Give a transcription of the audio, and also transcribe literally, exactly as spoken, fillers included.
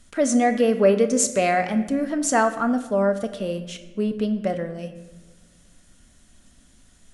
Prisoner gave way to despair and threw himself on the floor of the cage, weeping bitterly.